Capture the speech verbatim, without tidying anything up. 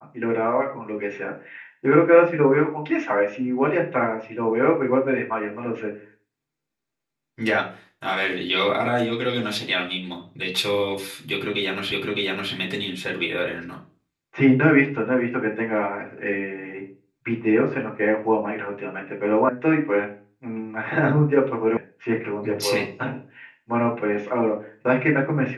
y lo grababa con lo que sea. Yo creo que ahora si lo veo, o quién sabe, si igual y hasta si lo veo, pues igual me desmayo, no lo sé. Ya, a ver, yo ahora yo creo que no sería lo mismo. De hecho, uf, yo creo que ya no, se- yo creo que ya no se mete ni en servidores, ¿no? Sí, no he visto, no he visto que tenga eh, videos en los que haya jugado Minecraft últimamente, pero bueno, estoy pues, mm, algún día pues, podré- si es que algún día puedo. Sí. Bueno, pues, ahora, ¿sabes qué? Me has convencido